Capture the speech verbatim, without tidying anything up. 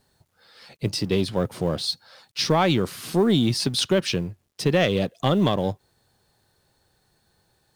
in today's workforce. Try your free subscription today at unmuddle